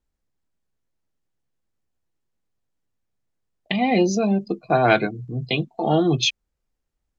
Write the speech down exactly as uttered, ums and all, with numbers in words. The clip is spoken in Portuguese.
É, exato, cara. Não tem como.